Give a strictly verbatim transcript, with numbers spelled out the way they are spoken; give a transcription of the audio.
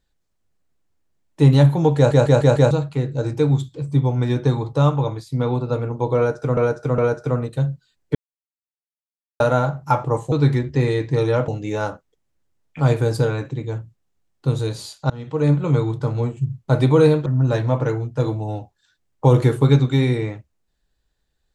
Tenías como que, que, que, que- que cosas que a ti te gust- tipo medio te gustaban, porque a mí sí me gusta también un poco la electrónica, la electrónica, la electrónica, a, a profundo te, te, te daría la profundidad, a diferencia de la eléctrica. Entonces, a mí, por ejemplo, me gusta mucho. A ti, por ejemplo, la misma pregunta como, ¿por qué fue que tú que